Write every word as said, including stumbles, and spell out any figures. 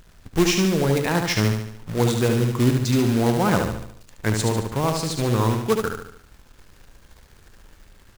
Pushing away action was then a good deal more violent, and so the process went on quicker.